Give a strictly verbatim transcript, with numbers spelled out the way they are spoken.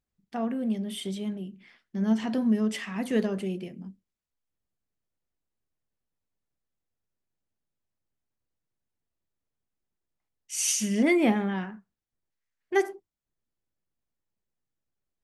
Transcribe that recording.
到六年的时间里，难道他都没有察觉到这一点吗？十年了，那